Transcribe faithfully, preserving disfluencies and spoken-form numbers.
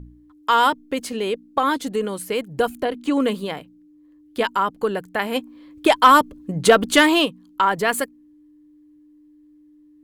آپ پچھلے پانچ دنوں سے دفتر کیوں نہیں آئے؟ کیا آپ کو لگتا ہے کہ آپ جب چاہیں آ جا سکتے